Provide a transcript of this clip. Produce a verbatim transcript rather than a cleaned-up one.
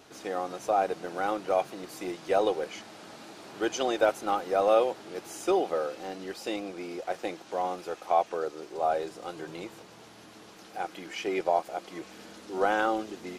here on the side have been rounded off, and you see a yellowish. Originally that's not yellow, it's silver, and you're seeing the, I think, bronze or copper that lies underneath. After you shave off, after you round the